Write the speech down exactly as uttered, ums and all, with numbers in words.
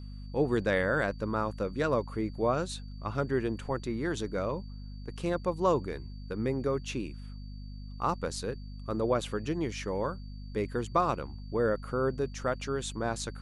Over there at the mouth of Yellow Creek was, a hundred and twenty years ago, the camp of Logan, the Mingo chief. Opposite, on the West Virginia shore, Baker's Bottom, where occurred the treacherous massacre